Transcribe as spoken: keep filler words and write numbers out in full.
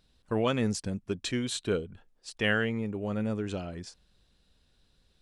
For one instant, the two stood, staring into one another's eyes.